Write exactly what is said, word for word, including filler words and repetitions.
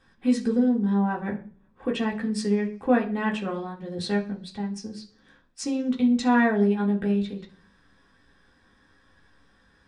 His gloom, however, which I considered quite natural under the circumstances, seemed entirely unabated.